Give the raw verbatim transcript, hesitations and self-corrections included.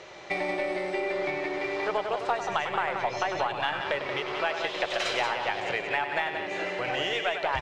ระบบรถไฟสมัยใหม่ของไต้หวันนั้นเป็นมิตรใกล้ชิดกับจักรยานอย่างสนิทแนบแน่นวันนี้รายการ